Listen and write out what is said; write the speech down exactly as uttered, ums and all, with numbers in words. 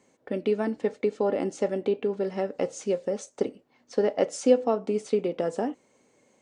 twenty-one, fifty-four and seventy-two will have H C F S three. So the H C F of these three data are